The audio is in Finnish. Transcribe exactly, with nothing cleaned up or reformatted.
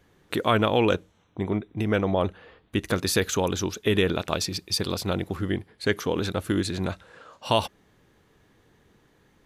aina olleet niin kuin nimenomaan pitkälti seksuaalisuus edellä tai siis sellaisena niin kuin hyvin seksuaalisena fyysisenä hahmona.